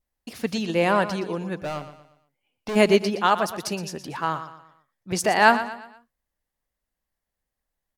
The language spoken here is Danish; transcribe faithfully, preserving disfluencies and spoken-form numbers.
Ikke fordi lærere de er onde ved børn. Det her det er de arbejdsbetingelser, de har. Hvis der er